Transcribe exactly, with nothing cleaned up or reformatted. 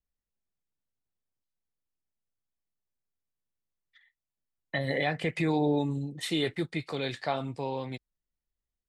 È, è anche più, sì, è più piccolo il campo.